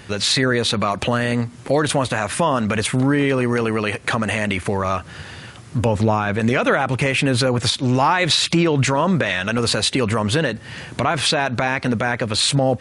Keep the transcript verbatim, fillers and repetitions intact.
that's serious about playing or just wants to have fun, but it's really, really, really come in handy for uh, both live. And the other application is uh, with this live steel drum band. I know this has steel drums in it, but I've sat back in the back of a small